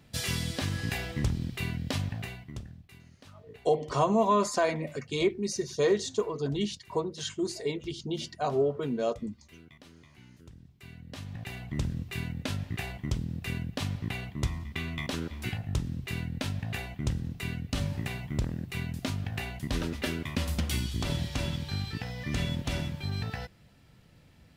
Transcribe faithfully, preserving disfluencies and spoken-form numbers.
Ob Kammerer seine Ergebnisse fälschte oder nicht, konnte schlussendlich nicht erhoben werden.